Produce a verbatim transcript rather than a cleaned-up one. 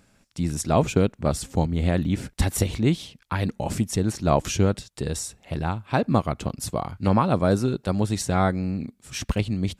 dieses Laufshirt, was vor mir her lief, tatsächlich ein offizielles Laufshirt des Heller Halbmarathons war. Normalerweise, da muss ich sagen, sprechen mich